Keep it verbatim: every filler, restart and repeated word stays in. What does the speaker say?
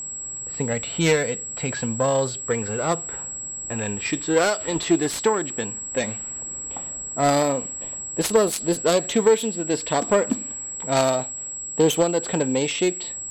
This thing right here, it takes some balls, brings it up, and then shoots it out into this storage bin thing. Uh, this allows, this, I have two versions of this top part. Uh, there's one that's kind of maze-shaped,